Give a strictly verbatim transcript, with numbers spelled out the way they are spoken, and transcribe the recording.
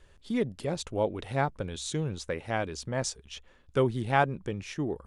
He had guessed what would happen as soon as they had his message, though he hadn't been sure.